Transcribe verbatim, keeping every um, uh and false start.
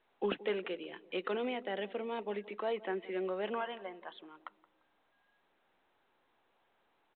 Ustelkeria, ekonomia eta erreforma politikoa izan ziren gobernuaren lehentasunak.